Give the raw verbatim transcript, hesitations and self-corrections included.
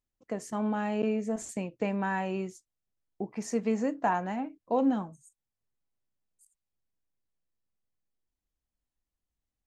são mais assim, tem mais o que se visitar, né? Ou não?